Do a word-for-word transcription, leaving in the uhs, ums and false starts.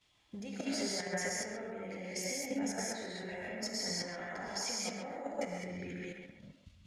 Di conseguenza è probabile che le stelle basate sulla frequenza segnalata siano poco attendibili.